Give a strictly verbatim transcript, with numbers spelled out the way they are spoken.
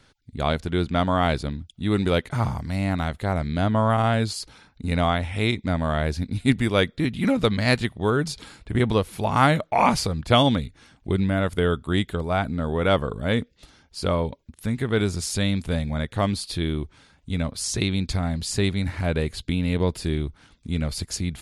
All you have to do is memorize them. You wouldn't be like, oh, man, I've got to memorize. You know, I hate memorizing. You'd be like, dude, you know the magic words to be able to fly? Awesome. Tell me. Wouldn't matter if they were Greek or Latin or whatever, right? So think of it as the same thing when it comes to, you know, saving time, saving headaches, being able to, you know, succeed